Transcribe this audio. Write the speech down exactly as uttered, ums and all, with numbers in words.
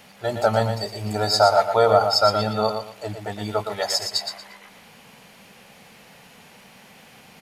Lentamente ingresa a la cueva sabiendo el peligro que le acecha.